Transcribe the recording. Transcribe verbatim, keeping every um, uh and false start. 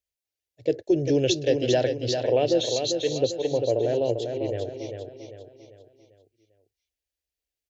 Aquest conjunt estret i llarg de serralades s'estén de forma paral·lela als Pirineus.